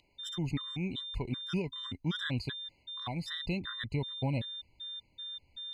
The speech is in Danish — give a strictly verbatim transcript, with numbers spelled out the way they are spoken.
tusind unge på en videregående uddannelse. Angst dengang, det var grund af